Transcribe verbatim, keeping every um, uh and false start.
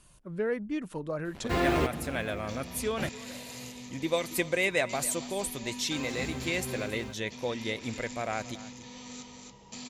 A very beautiful daughter too. Il piano nazionale della nazione. Il divorzio è breve, a basso costo, decine le richieste, la legge coglie impreparati.